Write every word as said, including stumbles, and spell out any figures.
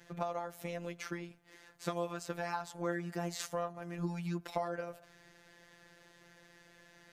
about our family tree. Some of us have asked, where are you guys from? I mean, who are you part of?